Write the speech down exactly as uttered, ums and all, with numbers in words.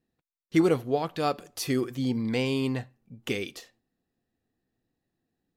he would have walked up to the main gate.